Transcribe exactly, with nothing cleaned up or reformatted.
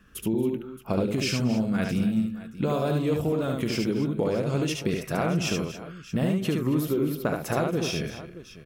بود. حالا که شما اومدین لااقل یه خوردم که شده بود باید حالش بهتر میشد، نه اینکه روز به روز بدتر بشه.